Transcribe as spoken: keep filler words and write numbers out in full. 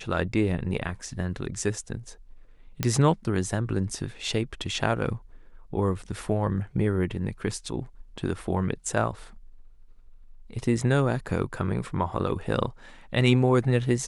idea in the accidental existence. It is not the resemblance of shape to shadow, or of the form mirrored in the crystal to the form itself. It is no echo coming from a hollow hill, any more than it is